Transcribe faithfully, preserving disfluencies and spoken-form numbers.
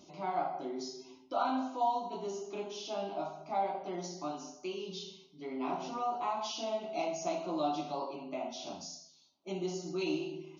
characters to unfold the description of characters on stage, their natural action, and psychological intentions. In this way,